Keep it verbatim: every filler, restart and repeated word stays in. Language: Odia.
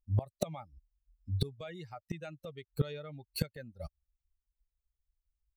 ବର୍ତ୍ତମାନ ଦୁବାଇ ହାତୀଦାନ୍ତ ବିକ୍ରୟର ମୁଖ୍ୟ କେନ୍ଦ୍ର।